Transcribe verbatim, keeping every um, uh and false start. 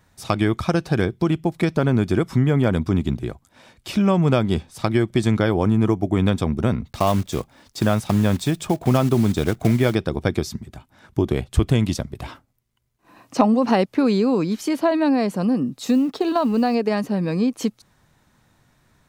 사교육 카르텔을 뿌리 뽑겠다는 의지를 분명히 하는 분위기인데요. 킬러 문항이 사교육비 증가의 원인으로 보고 있는 정부는 다음 주 지난 삼 년치 초고난도 문제를 공개하겠다고 밝혔습니다. 보도에 조태인 기자입니다. 정부 발표 이후 입시 설명회에서는 준 킬러 문항에 대한 설명이 집